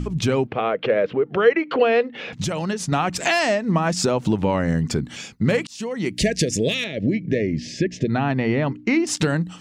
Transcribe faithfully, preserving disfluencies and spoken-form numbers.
of Joe podcast with Brady Quinn, Jonas Knox, and myself, LeVar Arrington. Make sure you catch us live weekdays, six to nine a.m. Eastern